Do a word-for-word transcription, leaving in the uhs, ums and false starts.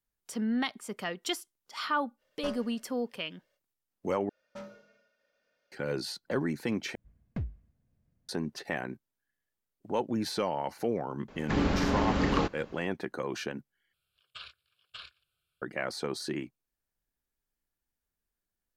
to Mexico. Just how big are we talking? Well, because everything changed in ten, what we saw form in the tropical Atlantic Ocean, Sargasso Sea.